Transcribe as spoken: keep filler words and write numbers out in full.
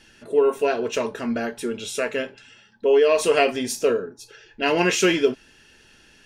quarter flat, which I'll come back to in just a second. But we also have these thirds. Now I want to show you the